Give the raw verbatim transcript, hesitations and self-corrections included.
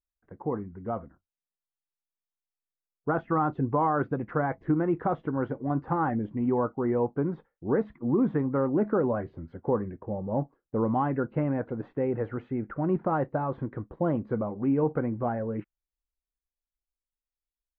according to the governor. Restaurants and bars that attract too many customers at one time as New York reopens risk losing their liquor license, according to Cuomo. The reminder came after the state has received twenty-five thousand complaints about reopening violations.